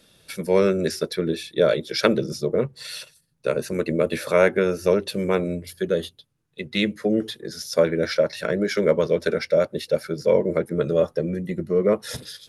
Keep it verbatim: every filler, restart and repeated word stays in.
wollen, ist natürlich, ja, eigentlich eine Schande ist es sogar. Da ist immer die, die Frage, sollte man vielleicht in dem Punkt, ist es zwar wieder staatliche Einmischung, aber sollte der Staat nicht dafür sorgen, halt wie man sagt, der mündige Bürger,